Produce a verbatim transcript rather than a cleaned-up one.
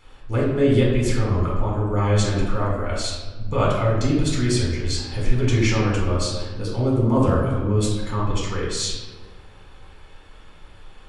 Light may yet be thrown upon her rise and progress, but our deepest researches have hitherto shown her to us as only the mother of a most accomplished race.